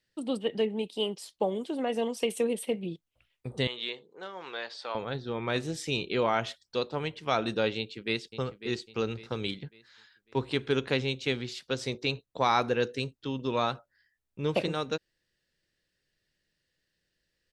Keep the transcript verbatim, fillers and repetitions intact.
dos dois mil e quinhentos pontos, mas eu não sei se eu recebi. Entendi. Não, é só mais uma. Mas assim, eu acho que totalmente válido a gente ver esse, plan- esse plano família. Porque pelo que a gente tinha visto, tipo assim, tem quadra, tem tudo lá. No Tem. final da